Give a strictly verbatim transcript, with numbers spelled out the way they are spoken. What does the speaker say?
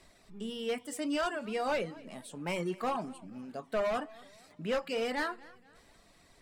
Y este señor vio, él es un médico, un doctor, vio que era